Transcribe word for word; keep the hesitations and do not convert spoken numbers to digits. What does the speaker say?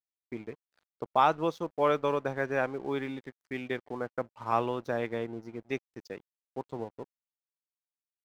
ফিল্ডে। তো পাঁচ বছর পরে ধরো দেখা যায় আমি ওই রিলেটেড ফিল্ডের কোনো একটা ভালো জায়গায় নিজেকে দেখতে চাই প্রথমত।